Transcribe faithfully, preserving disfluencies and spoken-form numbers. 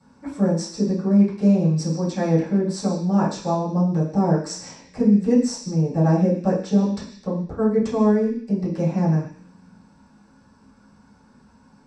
Reference to the great games of which I had heard so much while among the Tharks convinced me that I had but jumped from purgatory into Gehenna.